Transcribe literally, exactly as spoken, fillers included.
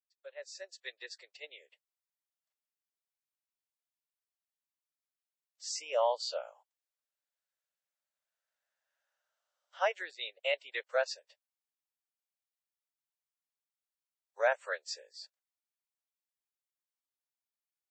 but has since been discontinued. See also: hydrazine, antidepressant. References